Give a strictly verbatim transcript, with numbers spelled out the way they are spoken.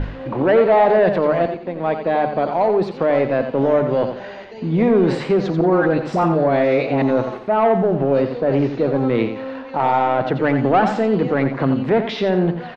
great at it or anything like that, but always pray that the Lord will use His Word in some way and the fallible voice that He's given me uh, to bring blessing, to bring conviction,